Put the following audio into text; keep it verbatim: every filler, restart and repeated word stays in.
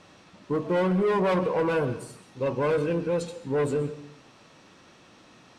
Who told you about omens? The boy's interest was in